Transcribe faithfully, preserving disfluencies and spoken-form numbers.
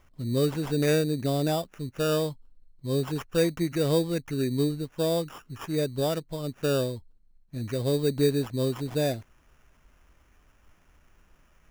When Moses and Aaron had gone out from Pharaoh, Moses prayed to Jehovah to remove the frogs which he had brought upon Pharaoh, and Jehovah did as Moses asked.